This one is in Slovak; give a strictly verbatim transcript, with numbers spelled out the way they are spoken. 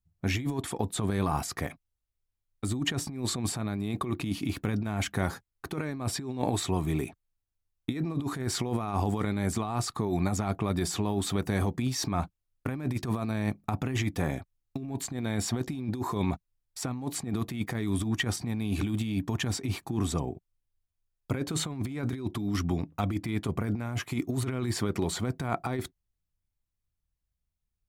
Život v otcovej láske. Zúčastnil som sa na niekoľkých ich prednáškach, ktoré ma silno oslovili. Jednoduché slová hovorené s láskou na základe slov Svätého písma, premeditované a prežité, umocnené Svätým Duchom, sa mocne dotýkajú zúčastnených ľudí počas ich kurzov. Preto som vyjadril túžbu, aby tieto prednášky uzreli svetlo sveta aj v